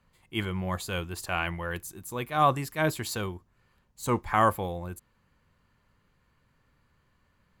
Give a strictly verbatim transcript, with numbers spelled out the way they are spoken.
even more so this time, where it's it's like, oh, these guys are so so powerful. It's